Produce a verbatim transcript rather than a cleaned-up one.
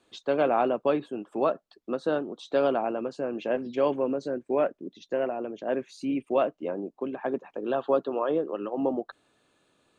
تشتغل على بايثون في وقت مثلًا، وتشتغل على مثلًا مش عارف جافا مثلًا في وقت، وتشتغل على مش عارف سي في وقت، يعني كل حاجة تحتاج لها في وقت معين، والّا هم مك